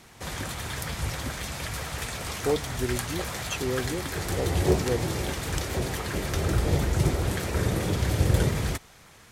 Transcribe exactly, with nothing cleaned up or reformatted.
От других человек как